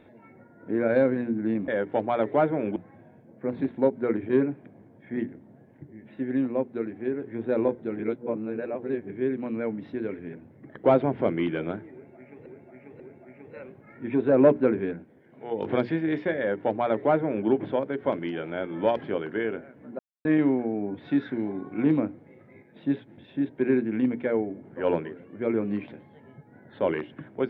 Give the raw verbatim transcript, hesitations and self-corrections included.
Irael Vinícius Lima. É, formada quase um... Francisco Lopes de Oliveira, filho. Severino Lopes de Oliveira, José Lopes de Oliveira, Manuel Oliveira e Manuel Messias de Oliveira. É quase uma família, não é? E José Lopes de Oliveira. Ô, Francisco, isso é formado quase um grupo só de família, né? Lopes de Oliveira. Tem o Cício Lima, Cício, Cício Pereira de Lima, que é o violonista. violonista. Solista. Pois